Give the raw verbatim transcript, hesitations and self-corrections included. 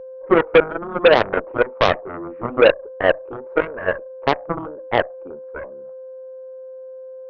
Per il nome ci ha fatto Juliet Atkinson e Kathleen Atkinson.